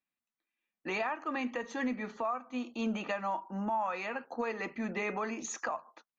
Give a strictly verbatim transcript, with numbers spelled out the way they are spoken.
Le argomentazioni più forti indicano Moir, quelle più deboli Scott.